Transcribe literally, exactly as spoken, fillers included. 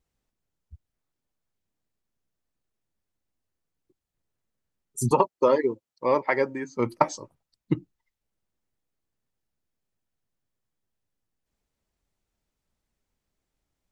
بالظبط، ايوه. اه الحاجات دي بتحصل.